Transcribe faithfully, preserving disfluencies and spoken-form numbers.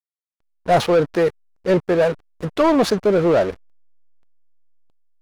La Suerte, El Peral, en todos los sectores rurales.